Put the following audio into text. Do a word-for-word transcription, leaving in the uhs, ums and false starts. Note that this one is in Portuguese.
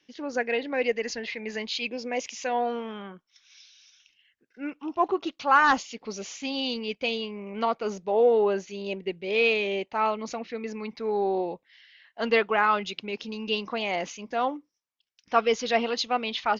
títulos, a grande maioria deles são de filmes antigos, mas que são um pouco que clássicos, assim, e tem notas boas em I M D B e tal. Não são filmes muito underground, que meio que ninguém conhece. Então, talvez seja relativamente fácil